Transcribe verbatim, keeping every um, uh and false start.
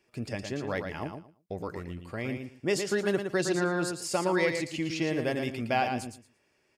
contention right now over in Ukraine. Mistreatment of prisoners, summary execution of enemy combatants.